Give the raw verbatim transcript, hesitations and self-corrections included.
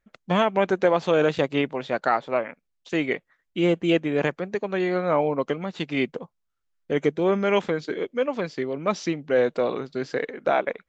Vamos a ponerte este vaso de leche aquí por si acaso, está bien. Sigue. Y eti, y eti, de repente cuando llegan a uno, que es el más chiquito, el que tuvo el menos ofensivo, el menos ofensivo, el más simple de todos, tú dices, dale.